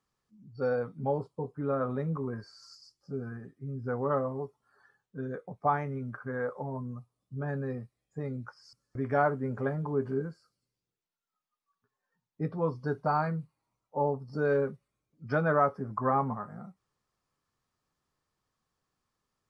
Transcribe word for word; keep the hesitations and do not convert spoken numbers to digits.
the most popular linguists uh, in the world, uh, opining uh, on many things regarding languages. It was the time of the generative grammar. Yeah?